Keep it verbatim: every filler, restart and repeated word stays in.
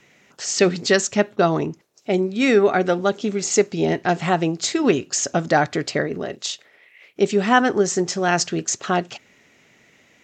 So we just kept going. And you are the lucky recipient of having two weeks of Doctor Terry Lynch. If you haven't listened to last week's podcast,